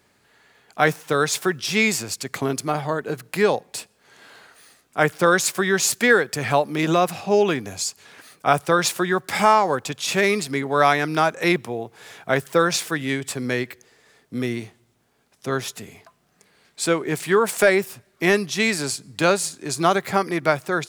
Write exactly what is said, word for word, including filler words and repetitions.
I thirst for Jesus to cleanse my heart of guilt. I thirst for your Spirit to help me love holiness. I thirst for your power to change me where I am not able. I thirst for you to make me thirsty. So if your faith in Jesus does is not accompanied by thirst,